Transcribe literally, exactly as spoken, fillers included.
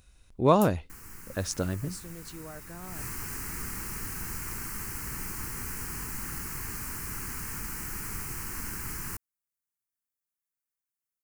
Why? S. Diamond. As soon as you are gone.